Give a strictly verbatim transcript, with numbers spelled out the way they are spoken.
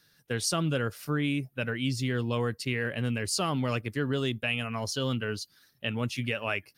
There's some that are free, that are easier, lower tier. And then there's some where like if you're really banging on all cylinders and once you get like